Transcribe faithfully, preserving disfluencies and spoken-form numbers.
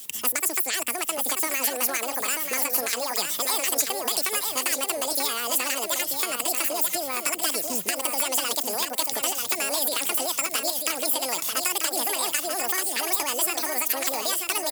أثبت سلطة العالم عظمة التي تحصل مع مجموعة من الخبراء مع رأس عالية وكذا الآن العالم شكل وبدأ يفهم بعد ما تم الانتهاء ليس على الانتهاء تم تدريب خاص للسكين وطلب التعديل بعد ما توزيع مجال على كافة النواب وكافة الكتل تم ما يزيد عن خمسمائة طلب تعديل أو في سبيل النواب الطلب التعديل هم الآن قاعدين يمروا فاصل على مستوى اللجنة بحضور رئيس الجمهورية